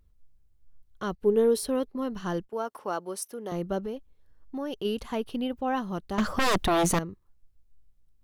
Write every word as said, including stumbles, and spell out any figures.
আপোনাৰ ওচৰত মই ভাল পোৱা খোৱাবস্তু নাই বাবে মই এই ঠাইখিনিৰ পৰা হতাশ হৈ আঁতৰি যাম।